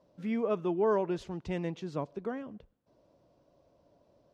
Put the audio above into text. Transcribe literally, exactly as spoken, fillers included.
view of the world is from ten inches off the ground.